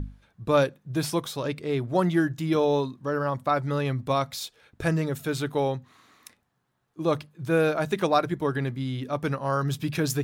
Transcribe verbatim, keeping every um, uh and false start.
but this looks like a one-year deal, right around five million bucks, pending a physical. Look, the I think a lot of people are going to be up in arms because the